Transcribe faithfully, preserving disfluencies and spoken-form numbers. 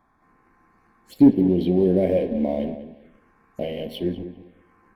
Stupid was the word I had in mind, I answered.